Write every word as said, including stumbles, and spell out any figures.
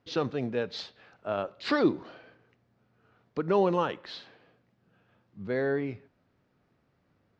something that's uh, true, but no one likes. Very